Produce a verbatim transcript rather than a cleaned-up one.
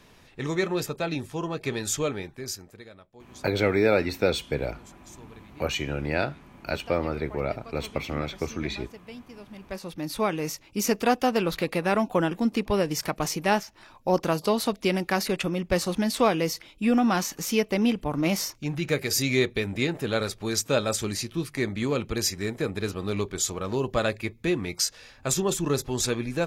El gobierno estatal informa que mensualmente se entregan apoyos... Exhaurida la llista d'espera. O si no n'hi ha, es poden matricular las personas que ho sol·liciten. veintidós mil pesos mensuales y se trata de los que quedaron con algún tipo de discapacidad. Otras dos obtienen casi ocho mil pesos mensuales y uno más siete mil por mes. Indica que sigue pendiente la respuesta a la solicitud que envió al presidente Andrés Manuel López Obrador para que Pemex asuma su responsabilidad